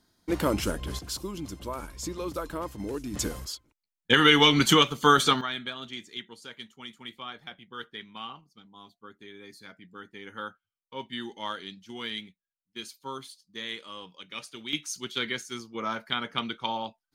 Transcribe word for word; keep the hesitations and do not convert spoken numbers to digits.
The contractors. Exclusions apply. See Lowe's dot com for more details. Hey everybody, welcome to Two Out the First. I'm Ryan Ballingy. It's April second, twenty twenty-five. Happy birthday, Mom. It's my mom's birthday today, so happy birthday to her. Hope you are enjoying this first day of Augusta weeks, which I guess is what I've kind of come to call